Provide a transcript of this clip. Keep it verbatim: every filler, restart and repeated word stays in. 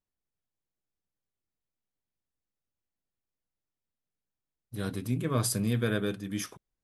Ya dediğin gibi aslında niye beraber de bir iş